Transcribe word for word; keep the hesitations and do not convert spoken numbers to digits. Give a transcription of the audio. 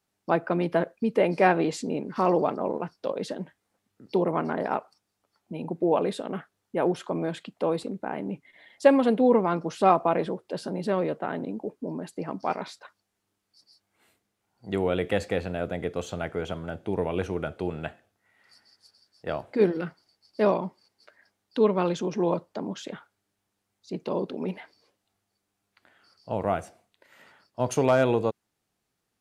vaikka mitä, miten kävisi, niin haluan olla toisen turvana ja niin kuin puolisona ja uskon myöskin toisinpäin. Niin semmoisen turvan, kun saa parisuhteessa, niin se on jotain niin kuin mun mielestä ihan parasta. Joo, eli keskeisenä jotenkin tuossa näkyy semmoinen turvallisuuden tunne. Joo. Kyllä, joo. Turvallisuus, luottamus ja sitoutuminen. All right. Onko sulla Ellu